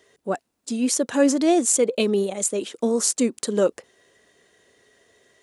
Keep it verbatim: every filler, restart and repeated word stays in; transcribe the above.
"What do you suppose it is?" said Emmy as they all stooped to look.